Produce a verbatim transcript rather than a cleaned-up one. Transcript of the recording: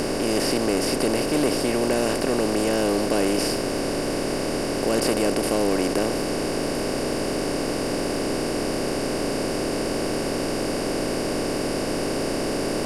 Y decime, si tenés que elegir una gastronomía de un país, ¿cuál sería tu favorita?